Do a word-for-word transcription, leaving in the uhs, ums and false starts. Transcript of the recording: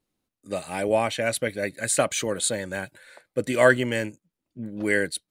the eyewash aspect. I, I stopped short of saying that, but the argument where it's